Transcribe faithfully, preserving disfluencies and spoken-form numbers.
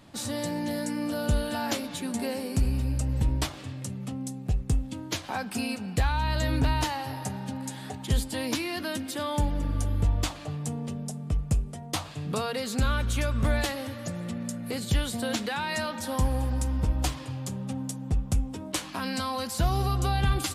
In the light you gave, I keep dialing back just to hear the tone, but it's not your breath, it's just a dial tone. I know it's over, but I'm